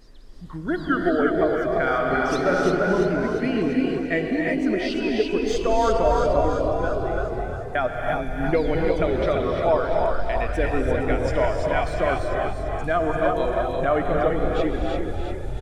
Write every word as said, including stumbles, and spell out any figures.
Grifter Boy tells the town it's the best of Smokey McBean, and he makes a machine that puts stars on our belly. Now, no one can tell each other apart, and it's everyone's got stars. Now, stars, stars. Now we're hello. Now he comes up with a machine.